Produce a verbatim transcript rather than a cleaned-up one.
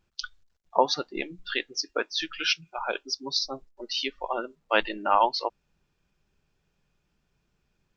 Außerdem treten sie bei zyklischen Verhaltensmustern und hier vor allem bei den Nahrungsaufnahmen